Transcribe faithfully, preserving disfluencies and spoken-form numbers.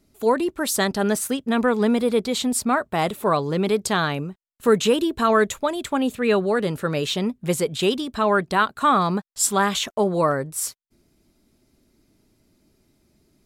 forty percent on the Sleep Number limited edition smart bed for a limited time. For J D Power twenty twenty-three award information, visit j d power dot com slash awards.